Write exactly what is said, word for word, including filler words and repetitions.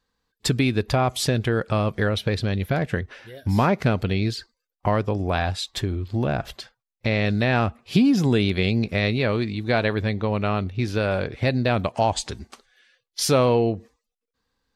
to be the top center of aerospace manufacturing. Yes. My companies are the last two left. And now he's leaving, and, you know, you've got everything going on. He's uh, heading down to Austin. So